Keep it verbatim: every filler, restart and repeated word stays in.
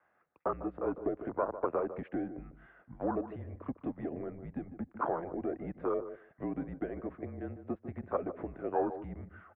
Anders als bei privat bereitgestellten volatilen Kryptowährungen wie dem Bitcoin oder Ether würde die Bank of England das digitale Pfund herausgeben